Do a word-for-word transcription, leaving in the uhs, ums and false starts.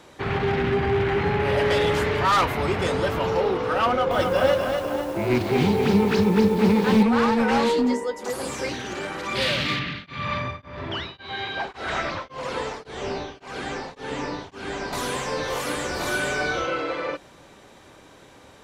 That man is powerful. He can lift a whole ground up like that. I'm glad, or else he just looks really freaky. Yeah.